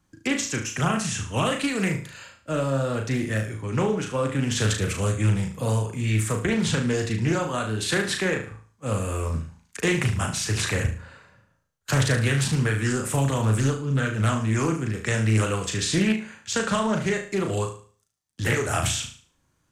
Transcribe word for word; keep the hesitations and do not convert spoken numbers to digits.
et stykke gratis rådgivning. Det er økonomisk rådgivning, selskabsrådgivning, og i forbindelse med dit nyoprettede selskab, øh, enkeltmandsselskab, Christian Jensen med videre, foredrag med videre udmærket navn i øvrigt, vil jeg gerne lige have lov til at sige, så kommer her et råd. Lav et apps.